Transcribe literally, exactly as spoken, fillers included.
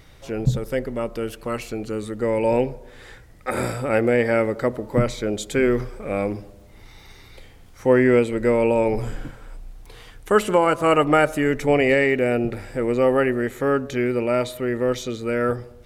So think about those questions as we go along. I may have a couple questions too um, for you as we go along. First of all, I thought of Matthew twenty-eight, and it was already referred to, the last three verses there.